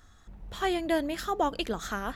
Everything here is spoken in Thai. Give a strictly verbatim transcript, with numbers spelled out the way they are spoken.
พอยังเดินไม่เข้าบล็อกอีกเหรอคะ